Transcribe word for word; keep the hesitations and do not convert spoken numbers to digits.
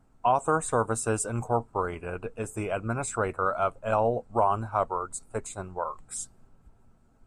Author Services, Incorporated is the administrator of L. Ron Hubbard's fiction works.